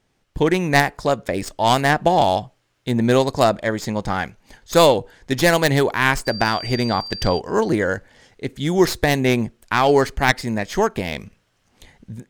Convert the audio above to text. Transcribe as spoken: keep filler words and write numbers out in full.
putting that club face on that ball in the middle of the club every single time. So the gentleman who asked about hitting off the toe earlier, if you were spending hours practicing that short game,